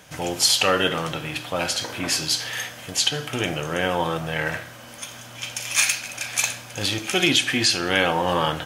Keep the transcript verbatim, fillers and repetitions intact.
bolts started onto these plastic pieces, you can start putting the rail on there. As you put each piece of rail on,